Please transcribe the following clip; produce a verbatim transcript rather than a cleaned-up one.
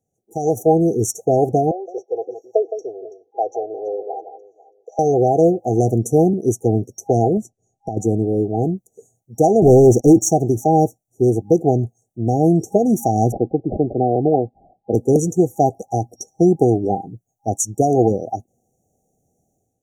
California is twelve dollars, is going to be thirteen by January first. Colorado, eleven ten, is going to twelve by January first. Delaware is eight seventy-five. Here's a big one, nine twenty-five, so fifty cents an hour more, but it goes into effect October first. That's Delaware.